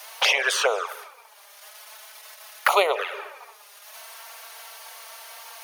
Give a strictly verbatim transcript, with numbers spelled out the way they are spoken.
You to serve. Clearly.